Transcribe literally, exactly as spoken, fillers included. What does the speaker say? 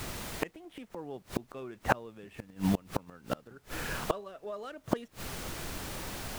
I think G four will, will go to television in one form or another. A lot, well, a lot of places